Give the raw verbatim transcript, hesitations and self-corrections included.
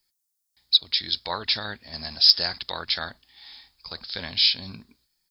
So we'll choose bar chart and then a stacked bar chart. Click Finish, and